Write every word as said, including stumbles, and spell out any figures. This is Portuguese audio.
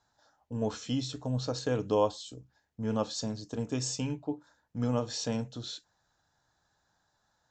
Um ofício como sacerdócio, mil novecentos e trinta e cinco, mil novecentos